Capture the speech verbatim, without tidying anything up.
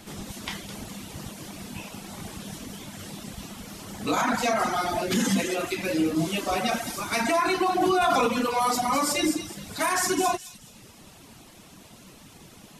Belajar amal ini, senior kita ilmunya banyak, ajarin dong gua. Kalau dia udah malas-malesin, kasih dong